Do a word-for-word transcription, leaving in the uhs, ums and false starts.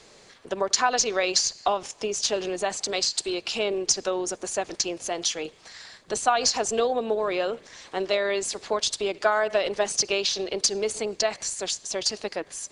The mortality rate of these children is estimated to be akin to those of the seventeenth century. The site has no memorial, and there is reported to be a Garda investigation into missing death certificates